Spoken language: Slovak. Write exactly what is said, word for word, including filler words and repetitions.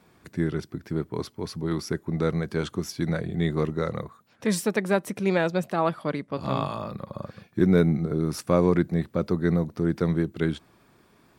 Tie respektíve spôsobujú sekundárne ťažkosti na iných orgánoch. Takže sa tak zaciklíme a sme stále chorí potom. Áno, áno. Jeden z favoritných patogénov, ktorý tam vie prejsť,